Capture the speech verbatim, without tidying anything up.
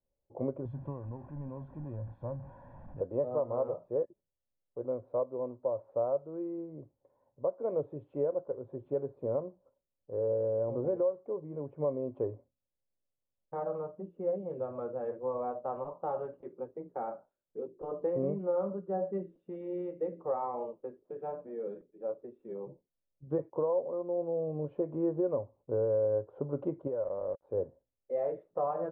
Como que ele se tornou o criminoso que ele é, sabe? é bem aclamada a Aham. série? Foi lançado ano passado e bacana, eu assisti ela, cara, eu assisti ela esse ano. É uma das Uhum. melhores que eu vi, né, ultimamente aí. Cara, eu não assisti ainda, mas aí vou estar anotado aqui pra ficar. Eu tô Sim. terminando de assistir The Crown. Não sei se tu já viu, se já assistiu. The Crown eu não, não, não cheguei a ver, não. É, sobre o que que é a série? É a história